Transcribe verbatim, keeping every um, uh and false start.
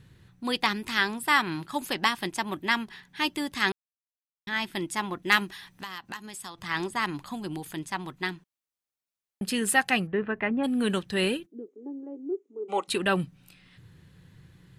mười tám tháng giảm không phẩy ba phần trăm một năm, hai mươi tư tháng hai phần trăm một năm và ba mươi sáu tháng giảm không phẩy một phần trăm một năm. Trừ gia cảnh đối với cá nhân người nộp thuế được nâng lên mức mười một triệu đồng.